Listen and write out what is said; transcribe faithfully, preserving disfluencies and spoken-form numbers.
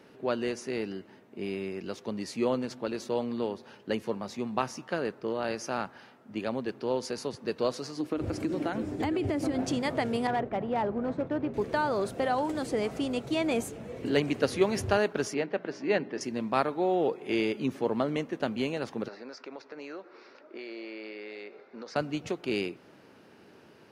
cuál es el, eh, las condiciones, cuáles son los, la información básica de toda esa, digamos, de todos esos, de todas esas ofertas que nos dan. La invitación china también abarcaría a algunos otros diputados, pero aún no se define quiénes. La invitación está de presidente a presidente, sin embargo, eh, informalmente también en las conversaciones que hemos tenido, eh, nos han dicho que